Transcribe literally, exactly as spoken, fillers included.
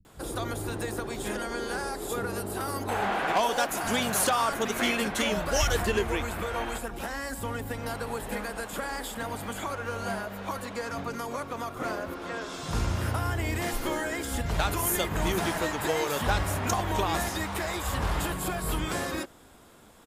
Oh, that's a green start for the fielding team. What a delivery. Only thing I do is take out the trash. Now it's much harder to laugh. Hard to get up and then work on my craft. I need inspiration. That's some beauty from the bowler. That's top class.